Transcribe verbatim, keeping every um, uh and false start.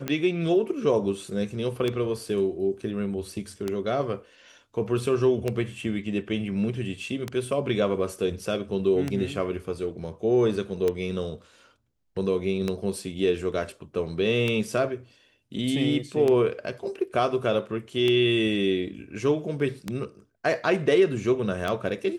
briga em outros jogos, né? Que nem eu falei pra você, o, o- aquele Rainbow Six que eu jogava, como por ser um jogo competitivo e que depende muito de time, o pessoal brigava bastante, sabe? Quando alguém Uhum. deixava de fazer alguma coisa, quando alguém não, quando alguém não conseguia jogar, tipo, tão bem, sabe? Sim, E, sim. pô, é complicado, cara, porque jogo competitivo. A, a ideia do jogo, na real, cara, é que a